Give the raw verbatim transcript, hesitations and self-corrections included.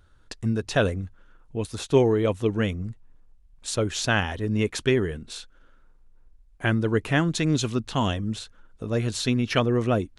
in the telling was the story of the ring, so sad in the experience, and the recountings of the times that they had seen each other of late.